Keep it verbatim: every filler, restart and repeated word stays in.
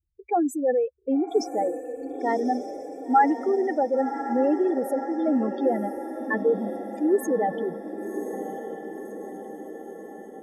കൗൺസിലറെ എനിക്കിഷ്ടായി. കാരണം മണിക്കൂറിന് പകരം നേടിയ റിസൾട്ടുകളെ നോക്കിയാണ് അദ്ദേഹം ഫീസ് ഈടാക്കിയത്.